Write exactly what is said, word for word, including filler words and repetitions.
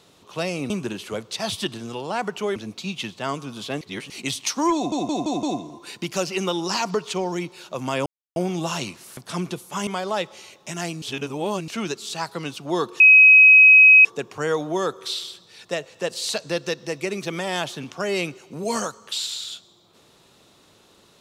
claim that it's true. I've tested it in the laboratory and teaches down through the centuries. It's true because in the laboratory of my own life, I've come to find my life, and I consider the one true that sacraments work, that prayer works, that that that that, that getting to Mass and praying works.